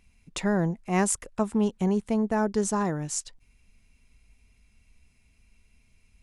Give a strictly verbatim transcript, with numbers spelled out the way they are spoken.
Turn, ask of me anything thou desirest.